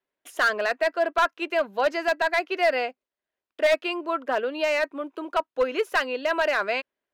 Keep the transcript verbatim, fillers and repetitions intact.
सांगलां तें करपाक कितें वजें जाता काय कितें रे? ट्रॅकिंग बूट घालून येयात म्हूण तुमकां पयलींच सांगिल्लें मरे हांवें.